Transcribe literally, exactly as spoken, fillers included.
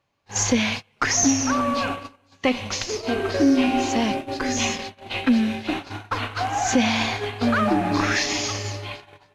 Sex, sex, sex, mm. sex.